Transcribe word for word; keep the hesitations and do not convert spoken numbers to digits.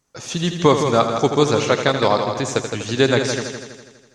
Filipovna propose à chacun de raconter sa plus vilaine action.